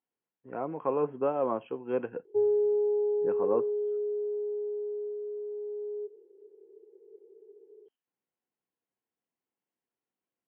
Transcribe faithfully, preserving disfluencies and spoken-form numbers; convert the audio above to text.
يا عم خلاص بقى، ما اشوف غيرها. يا خلاص.